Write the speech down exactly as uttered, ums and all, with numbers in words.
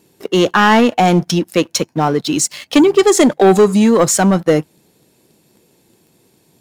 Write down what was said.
A I and deepfake technologies. Can you give us an overview of some of the